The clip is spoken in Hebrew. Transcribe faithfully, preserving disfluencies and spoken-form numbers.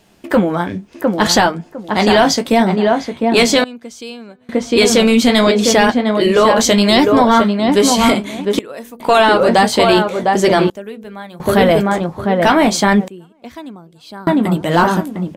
כמובן, כמובן. עכשיו, אני לא אשקר. אני לא אשקר. יש ימים קשים. יש ימים שאני מרגישה לא, שאני נראית נורא, וכאילו איפה כל העבודה שלי, זה גם תלוי במה אני אוכלת, כמה ישנתי, איך אני מרגישה, אני בלחץ,